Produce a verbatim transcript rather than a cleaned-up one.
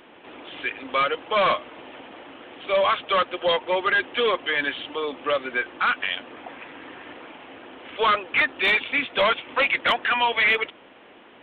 sitting by the bar. So I start to walk over there to her, being the smooth brother that I am. Before I can get there, she starts freaking. Don't come over here with